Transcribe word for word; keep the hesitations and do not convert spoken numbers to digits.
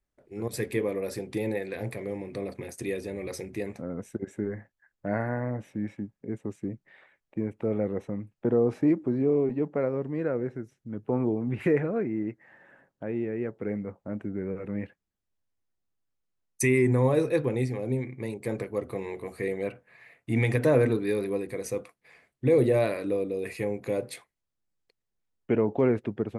No sé qué valoración tiene, le han cambiado un montón las maestrías, ya no las entiendo. Ah, sí, sí. Ah, sí, sí, eso sí, tienes toda la razón. Pero sí, pues yo, yo para dormir a veces me pongo un video y ahí, ahí aprendo antes de dormir. Sí, no, es, es buenísimo. A mí me encanta jugar con, con Heimer. Y me encantaba ver los videos igual de Karasap. Luego ya lo, lo dejé un cacho. Pero ¿cuál es tu personaje